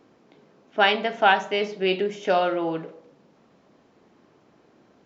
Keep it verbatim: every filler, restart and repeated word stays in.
Find the fastest way to Shaw Road.